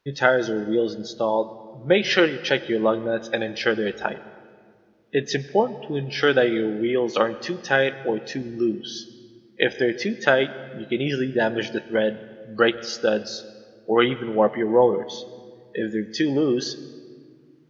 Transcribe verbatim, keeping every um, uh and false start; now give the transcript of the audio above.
new tires or wheels installed, make sure you check your lug nuts and ensure they're tight. It's important to ensure that your wheels aren't too tight or too loose. If they're too tight, you can easily damage the thread, break the studs, or even warp your rollers. If they're too loose,